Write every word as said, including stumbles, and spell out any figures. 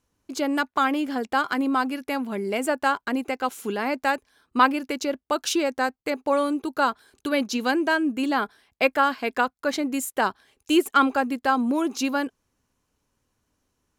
जेन्ना पाणी घालता आनी मागीर तें व्हडलें जाता आनी तेका फुलां येतात मागीर तेचेर पक्षी येतात तें पळोवन तुका तुवें जिवनदान दिलां एका हेका कशें दिसता तीच आमकां दिता मूळ जीवन